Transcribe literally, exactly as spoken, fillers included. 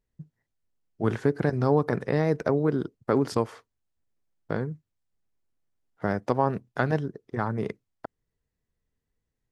والفكرة ان هو كان قاعد اول في اول صف، فاهم؟ فطبعا انا ال- يعني